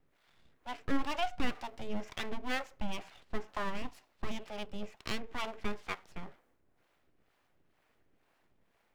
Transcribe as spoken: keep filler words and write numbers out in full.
We've already started to use underground space for storage, for utilities, and for infrastructure.